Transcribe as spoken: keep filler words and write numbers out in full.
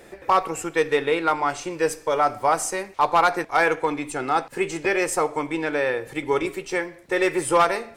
patru sute de lei la mașini de spălat vase, aparate aer condiționat, frigidere sau combinele frigorifice, televizoare